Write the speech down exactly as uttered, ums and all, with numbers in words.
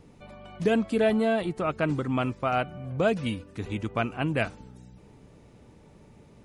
Dan kiranya itu akan bermanfaat bagi kehidupan Anda.